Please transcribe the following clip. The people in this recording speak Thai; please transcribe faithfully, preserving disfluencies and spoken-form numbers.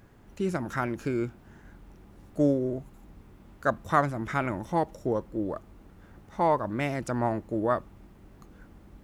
ที่สำคัญคือกูกับความสัมพันธ์ของครอบครัวกูอะพ่อกับแม่จะมองกูว่า